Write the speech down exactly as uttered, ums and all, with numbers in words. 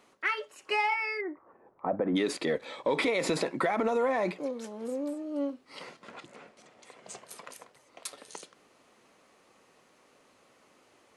I'm scared. I bet he is scared. Okay, assistant, grab another egg. Mm-hmm.